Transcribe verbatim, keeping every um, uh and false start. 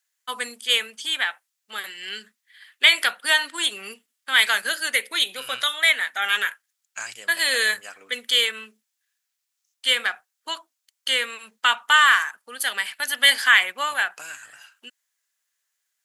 เอาเป็นเกมที่แบบเหมือนเล่นกับเพื่อนผู้หญิงสมัยก่อนก็คือเด็กผู้หญิงทุกคนต้องเล่นอ่ะตอนนั้นอ่ะก็คือเป็นเกมเกมแบบพวกเกมป้าป้าคุณรู้จักไหมก็จะไปขายพวกแบบ